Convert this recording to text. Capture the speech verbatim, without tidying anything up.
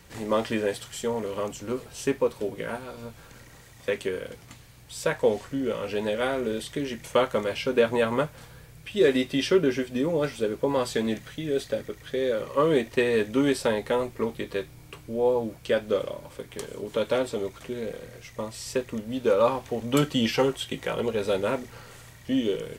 Il manque les instructions, le rendu là, c'est pas trop grave. Fait que ça conclut en général ce que j'ai pu faire comme achat dernièrement. Puis les t-shirts de jeux vidéo, hein, je vous avais pas mentionné le prix, c'était à peu près, un était deux et cinquante, puis l'autre était trois ou quatre dollars. Fait que au total, ça m'a coûté, je pense, sept ou huit dollars pour deux t-shirts, ce qui est quand même raisonnable. Puis euh,